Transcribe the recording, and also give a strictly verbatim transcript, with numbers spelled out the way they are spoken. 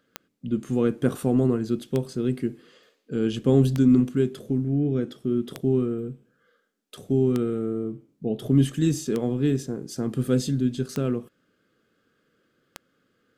de pouvoir être performant dans les autres sports. C'est vrai que euh, j'ai pas envie de non plus être trop lourd, être trop euh, trop euh, bon trop musclé. C'est, en vrai, c'est un, c'est un peu facile de dire ça alors.